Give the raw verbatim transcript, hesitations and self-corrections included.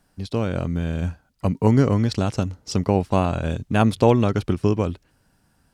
historie om, øh, om unge, unge Zlatan, som går fra øh, nærmest dårligt nok at spille fodbold,